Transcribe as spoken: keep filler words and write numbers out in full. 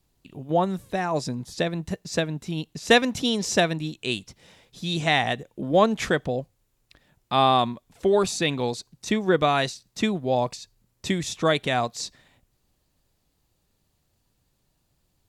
one thousand seventeen, seventeen seventy-eight. He had one triple, um, four singles, two ribeyes, two walks, two strikeouts,